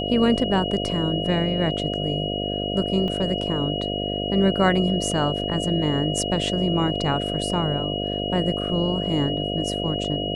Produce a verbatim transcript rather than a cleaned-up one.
He went about the town very wretchedly, looking for the Count, and regarding himself as a man specially marked out for sorrow by the cruel hand of misfortune.